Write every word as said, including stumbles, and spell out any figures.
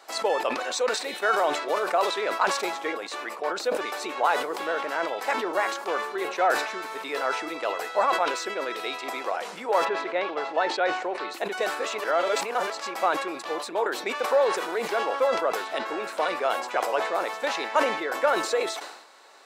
Expo at the Minnesota State Fairgrounds Warner Coliseum. On stage daily, Street Corner Symphony. See live North American animals. Have your rack scored free of charge. Shoot at the D N R Shooting Gallery. Or hop on a simulated A T V ride. View artistic anglers' life-size trophies. And attend fishing. There are others in see pontoons, boats, and motors. Meet the pros at Marine General, Thorne Brothers, and Boone's Fine Guns. Shop electronics, fishing, hunting gear, guns, safes.